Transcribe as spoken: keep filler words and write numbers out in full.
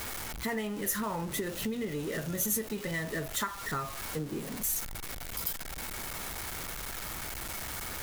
Henning is home to a community of Mississippi Band of Choctaw Indians.